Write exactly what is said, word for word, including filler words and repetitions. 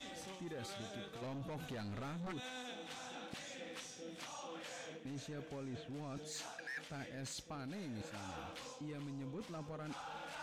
Tidak sedikit kelompok yang ragu. Indonesia Police Watch, T S Pane misalnya, ia menyebut laporan